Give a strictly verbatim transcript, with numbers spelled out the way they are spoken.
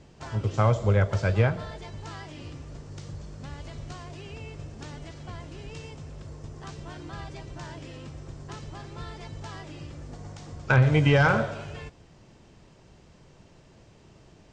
Untuk saus boleh apa saja. Nah, ini dia